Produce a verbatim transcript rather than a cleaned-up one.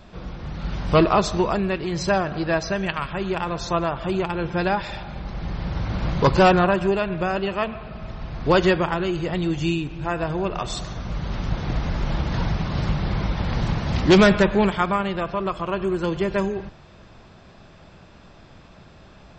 فالأصل أن الإنسان إذا سمع حي على الصلاة حي على الفلاح وكان رجلا بالغا وجب عليه أن يجيب، هذا هو الأصل. لمن تكون حضانة إذا طلق الرجل زوجته